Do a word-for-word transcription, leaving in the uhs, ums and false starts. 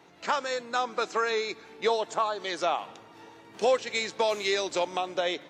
Come in number three, your time is up. Portuguese bond yields on Monday